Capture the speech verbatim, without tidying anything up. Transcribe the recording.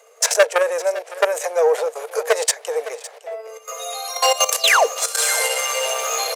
찾아줘야 되는 그런 생각으로서 끝까지 찾게 된 거죠.